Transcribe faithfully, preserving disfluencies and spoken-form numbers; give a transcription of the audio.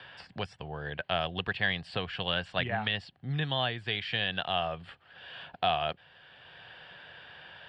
what's the word? Uh, libertarian socialist, like yeah. mis- minimalization of uh,